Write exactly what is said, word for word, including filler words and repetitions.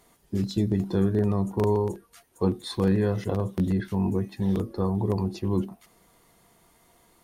Urukiko kitabiriwe n'uko Batshuayi ashaka kugishwa mu bakinnyi batangura mu kibuga.